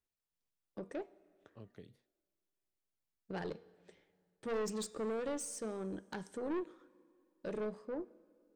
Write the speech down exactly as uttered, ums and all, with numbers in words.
¿Ok? Ok. Vale. Pues los colores son azul, rojo,